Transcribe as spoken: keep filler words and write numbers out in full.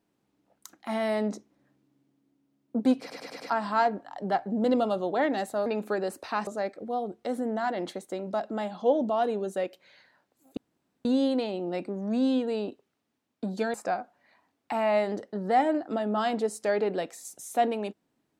And because I had that minimum of awareness, I was for this past, I was like, well, isn't that interesting? But my whole body was like feeling, like really yearning stuff. And then my mind just started like sending me